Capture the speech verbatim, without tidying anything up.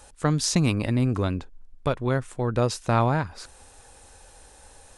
from singing in England, but wherefore dost thou ask?